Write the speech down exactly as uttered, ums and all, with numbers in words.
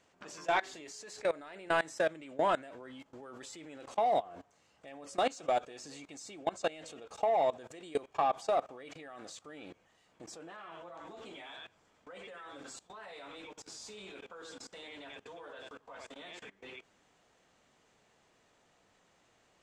This is actually a Cisco ninety-nine seventy-one that we're, we're receiving the call on. And what's nice about this is you can see once I answer the call, the video pops up right here on the screen. And so now what I'm looking at, right there on the display, I'm able to see the person standing at the door that's requesting entry. They